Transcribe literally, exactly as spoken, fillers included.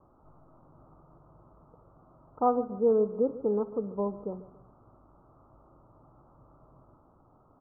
Как сделать дырки на футболке?